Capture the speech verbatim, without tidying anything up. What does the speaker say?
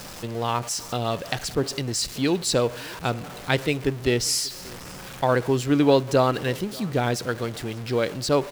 lots of experts in this field. So um, I think that this article is really well done, and I think you guys are going to enjoy it. And so